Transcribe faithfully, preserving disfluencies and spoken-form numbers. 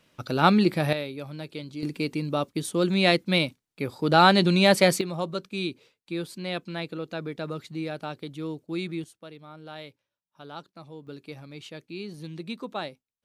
کلام لکھا ہے یوحنا کی انجیل کے تین باب کی سولہویں آیت میں کہ خدا نے دنیا سے ایسی محبت کی کہ اس نے اپنا اکلوتا بیٹا بخش دیا تاکہ جو کوئی بھی اس پر ایمان لائے ہلاک نہ ہو بلکہ ہمیشہ کی زندگی کو پائے۔